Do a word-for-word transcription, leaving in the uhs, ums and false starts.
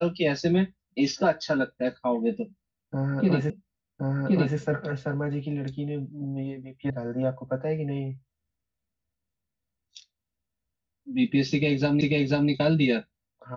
कि ऐसे में इसका अच्छा लगता है खाओगे तो। हाँ, ये वैसे देखो, हाँ, ये वैसे देखो। सर, शर्मा जी की लड़की ने ये बीपीए डाल दिया, आपको पता है कि नहीं? बीपीएससी का एग्जाम का एग्जाम निकाल दिया। हाँ